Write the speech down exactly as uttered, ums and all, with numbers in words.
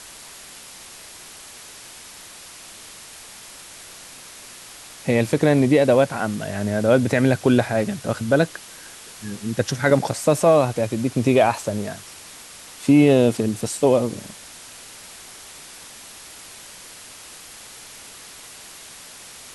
هي الفكرة ان دي ادوات عامة، يعني ادوات بتعمل لك كل حاجة، انت واخد بالك؟ انت تشوف حاجة مخصصة هت- هتديك نتيجة احسن يعني. في في في الصور.